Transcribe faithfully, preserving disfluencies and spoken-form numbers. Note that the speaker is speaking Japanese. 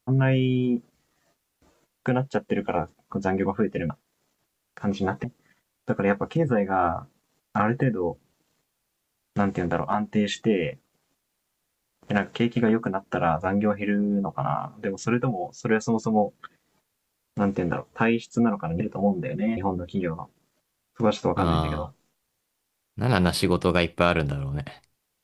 考えくなっちゃってるから、こう残業が増えてるような感じになって。だからやっぱ経済がある程度、なんて言うんだろう、安定して、でなんか景気が良くなったら残業減るのかな。でもそれとも、それはそもそも、なんて言うんだろう、体質なのかな、見ると思うんだよね。日本の企業の。そこはちょっとわかんないんだけど。ああ。ならな仕事がいっぱいあるんだろうね。